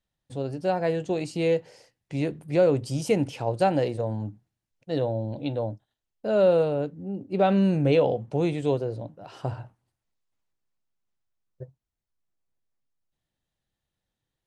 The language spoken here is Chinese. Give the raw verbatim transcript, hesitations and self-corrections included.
说的，这大概就是做一些比较比较有极限挑战的一种那种运动。呃，嗯一般没有不会去做这种的，哈哈。